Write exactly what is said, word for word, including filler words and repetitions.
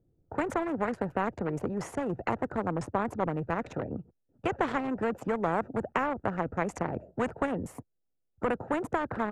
Quince only works with factories that use safe, ethical, and responsible manufacturing. Get the high-end goods you'll love without the high price tag with Quince. Go to quince dot com.